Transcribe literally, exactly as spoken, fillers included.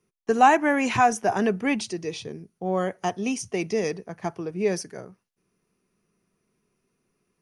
The library has the unabridged edition, or at least they did a couple of years ago.